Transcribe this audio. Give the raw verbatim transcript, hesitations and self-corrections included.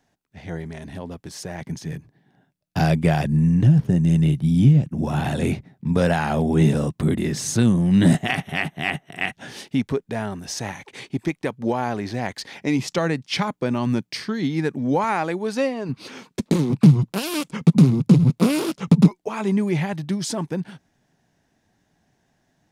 The hairy man held up his sack and said, I got nothing in it yet, Wiley, but I will pretty soon. He put down the sack. He picked up Wiley's axe, and he started chopping on the tree that Wiley was in. Wiley knew he had to do something.